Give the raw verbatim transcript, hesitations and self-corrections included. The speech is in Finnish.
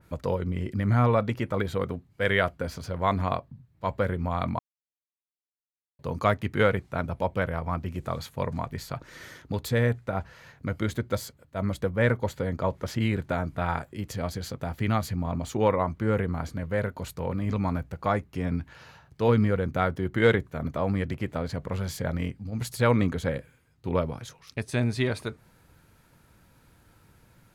toimii, niin mehän ollaan digitalisoitu periaatteessa se vanha paperimaailma. On kaikki pyörittää niitä paperia vaan digitaalisessa formaatissa. Mutta se, että me pystyttäisiin tämmöisten verkostojen kautta siirtämään tämä itse asiassa tämä finanssimaailma suoraan pyörimään sinne verkostoon ilman, että kaikkien toimijoiden täytyy pyörittää näitä omia digitaalisia prosesseja, niin mun mielestä se on niin kuin se tulevaisuus. Et sen sijasta